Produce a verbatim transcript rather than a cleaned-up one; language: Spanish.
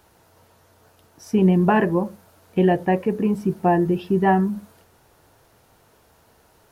Sin embargo, el ataque principal de Higham